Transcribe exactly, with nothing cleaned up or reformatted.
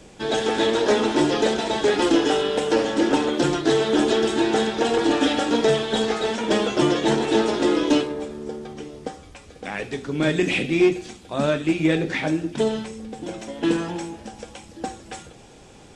بعد كمال الحديث قال لي لك حل،